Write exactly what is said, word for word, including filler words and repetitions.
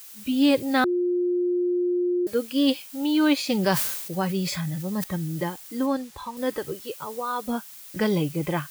Vietnam ꯑꯗꯨꯒꯤ ꯃꯤꯑꯣꯏꯁꯤꯡꯒ ꯋꯥꯔꯤ ꯁꯥꯅꯕ ꯃꯇꯝꯗ ꯂꯣꯟ ꯐꯥꯎꯅꯗꯕꯒꯤ ꯑꯋꯥꯕꯒ ꯂꯩꯒꯗ꯭ꯔꯥ?